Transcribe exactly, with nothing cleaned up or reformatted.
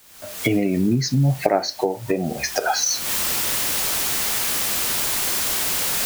en el mismo frasco de muestras.